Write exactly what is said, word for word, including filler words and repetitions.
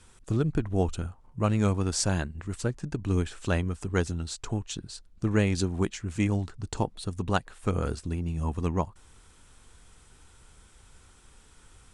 The limpid water running over the sand reflected the bluish flame of the resinous torches, the rays of which revealed the tops of the black firs leaning over the rock.